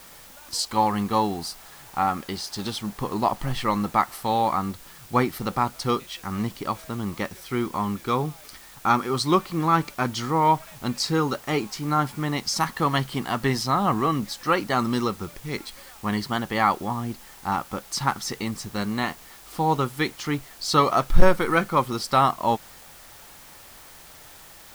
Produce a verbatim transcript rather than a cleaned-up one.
scoring goals um, is to just put a lot of pressure on the back four and wait for the bad touch and nick it off them and get through on goal. Um, it was looking like a draw until the eighty-ninth minute. Sacco making a bizarre run straight down the middle of the pitch when he's meant to be out wide, uh, but taps it into the net for the victory. So a perfect record for the start of